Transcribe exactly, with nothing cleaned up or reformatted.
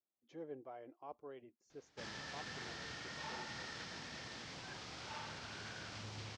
driven by an operating system optimized for safety.